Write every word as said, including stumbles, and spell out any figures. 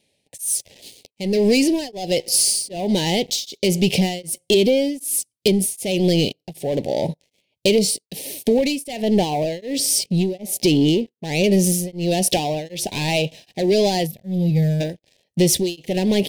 And the reason why I love it so much is because it is insanely affordable. It is forty-seven dollars U S D, right? This is in U S dollars. I, I realized earlier this week that I'm like,